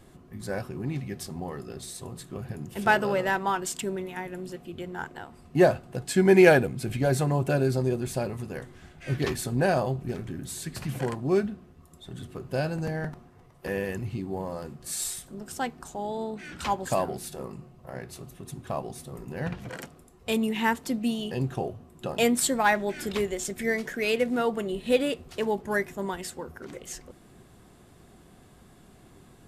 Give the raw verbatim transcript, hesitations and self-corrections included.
Exactly. We need to get some more of this, so let's go ahead and... And by the way, up. that mod is too many items if you did not know. Yeah, the too many items. If you guys don't know what that is, on the other side over there. Okay, so now we got to do sixty-four wood. So just put that in there. And he wants... It looks like coal, cobblestone. Cobblestone. Alright, so let's put some cobblestone in there. And you have to be... And coal. Done. In survival to do this. If you're in creative mode, when you hit it, it will break the mice worker, basically.